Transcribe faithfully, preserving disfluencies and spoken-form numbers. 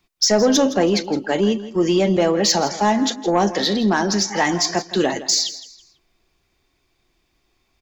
Segons el país conquerit, podien veure's elefants o altres animals estranys capturats.